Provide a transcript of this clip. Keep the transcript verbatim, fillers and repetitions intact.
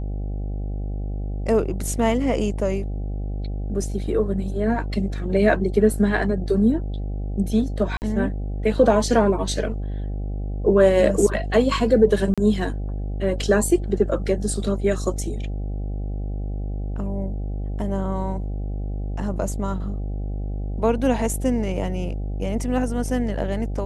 أو- بتسمعي لها ايه طيب؟ بصي، في أغنية كانت عاملاها قبل كده اسمها أنا الدنيا، دي تحفة، مم. تاخد عشرة على عشرة. و... ما سمعت. وأي حاجة بتغنيها آه، كلاسيك، بتبقى بجد صوتها فيها خطير. او انا هبقى اسمعها. برضو لاحظت ان يعني يعني انت ملاحظة مثلا ان الاغاني